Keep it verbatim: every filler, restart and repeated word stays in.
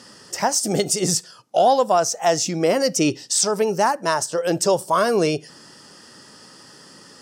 Testament is all of us as humanity serving that master until finally